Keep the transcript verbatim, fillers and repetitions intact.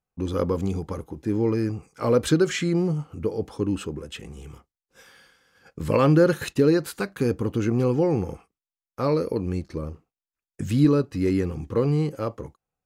do zábavního parku Tivoli, ale především do obchodu s oblečením. Wallander chtěl jet také, protože měl volno, ale odmítla. Výlet je jenom pro ní a pro